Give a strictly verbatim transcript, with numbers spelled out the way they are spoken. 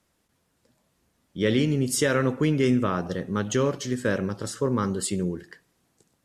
Gli alieni iniziarono quindi a invadere, ma George li ferma trasformandosi in Hulk.